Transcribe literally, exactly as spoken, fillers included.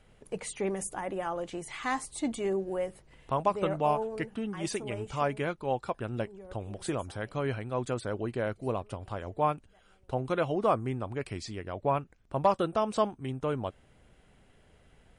extremist ideologies has to do with。彭伯頓話：極端意識形態嘅一個吸引力同穆斯林社區喺歐洲社會嘅孤立狀態有關，同佢哋好多人面臨嘅歧視亦有關。彭伯頓擔心面對物